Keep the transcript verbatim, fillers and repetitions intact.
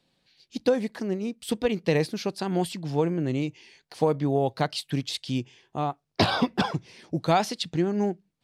И той вика, нали, супер интересно, защото само може да си говорим, нали, какво е било, как исторически. А, оказва се, че примерно